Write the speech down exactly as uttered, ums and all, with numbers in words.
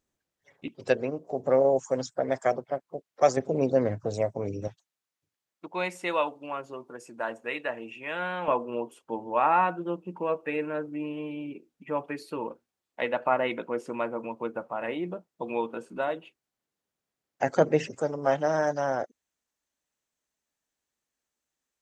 E, e também comprou, foi no supermercado para fazer comida mesmo, cozinhar comida. Tu conheceu algumas outras cidades daí da região, algum outros povoados, ou ficou apenas em João Pessoa? Aí da Paraíba, conheceu mais alguma coisa da Paraíba? Alguma outra cidade? Acabei ficando mais na, na,